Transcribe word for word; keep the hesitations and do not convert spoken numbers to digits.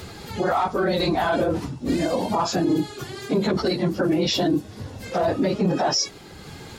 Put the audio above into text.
We're operating out of, you know, often incomplete information, but making the best